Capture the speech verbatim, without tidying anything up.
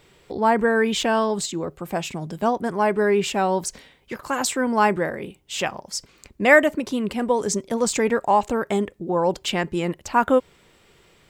library shelves, your professional development library shelves, your classroom library shelves. Meredith McKean Kimball is an illustrator, author, and world champion taco